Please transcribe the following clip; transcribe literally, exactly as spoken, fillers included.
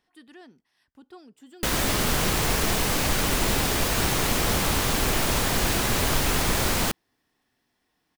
주들은 보통 주중